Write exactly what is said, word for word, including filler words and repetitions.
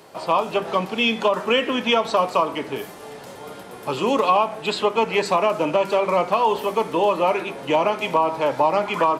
साल जब company incorporate हुई थी आप सात साल के थे हजूर, आप जिस वक्त ये सारा धंधा चल रहा था उस वक्त दो हज़ार ग्यारह की बात है, बारह की बात